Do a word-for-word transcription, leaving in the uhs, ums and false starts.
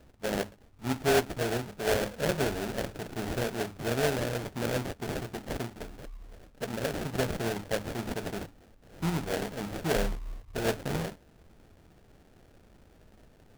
that you could serve for Everly as the present with generalized non-specific symptoms, but not suggesting infections such as fever and fear for the parent.